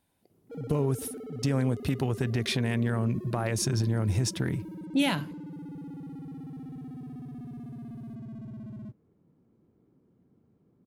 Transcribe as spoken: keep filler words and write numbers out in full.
both dealing with people with addiction and your own biases and your own history. Yeah.